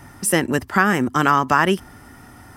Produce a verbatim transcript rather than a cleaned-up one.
with Prime on all body